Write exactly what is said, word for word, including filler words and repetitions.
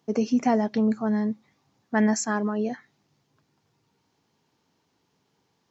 بدهی تلقی میکنن و نه سرمایه.